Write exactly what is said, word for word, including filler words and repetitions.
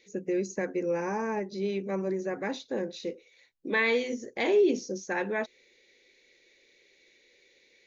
Deus sabe lá, de valorizar bastante. Mas é isso, sabe? Eu